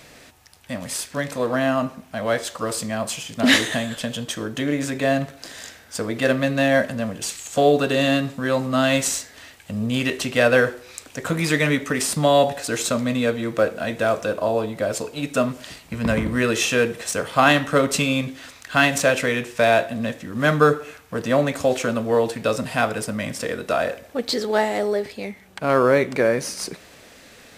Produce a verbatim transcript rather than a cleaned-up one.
And we sprinkle around. My wife's grossing out, so she's not really paying attention to her duties again. So we get them in there, and then we just fold it in real nice and knead it together. The cookies are going to be pretty small because there's so many of you, but I doubt that all of you guys will eat them, even though you really should, because they're high in protein, high in saturated fat, and if you remember, we're the only culture in the world who doesn't have it as a mainstay of the diet. Which is why I live here. Alright guys.